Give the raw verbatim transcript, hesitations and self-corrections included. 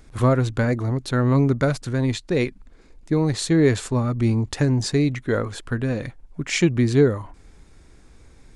Nevada's bag limits are among the best of any state, the only serious flaw being ten sage grouse per day, which should be zero.